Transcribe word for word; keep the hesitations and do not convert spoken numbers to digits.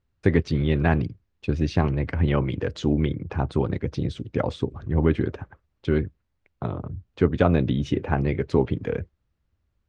这个经验，那你就是像那个很有名的朱铭，他做那个金属雕塑，你会不会觉得他就呃就比较能理解他那个作品的